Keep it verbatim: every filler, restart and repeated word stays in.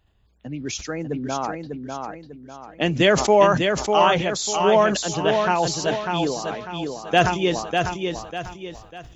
And he restrained them not. And therefore, and therefore, I have sworn unto the house of Eli that he is, that he is, that he is, that he is.